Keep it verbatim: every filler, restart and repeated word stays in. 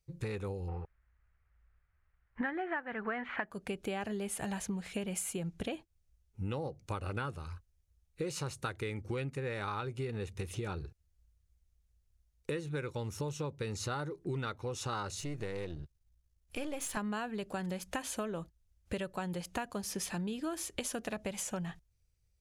pero... ¿No le da vergüenza coquetearles a las mujeres siempre? No, para nada. Es hasta que encuentre a alguien especial. Es vergonzoso pensar una cosa así de él. Él es amable cuando está solo, pero cuando está con sus amigos es otra persona.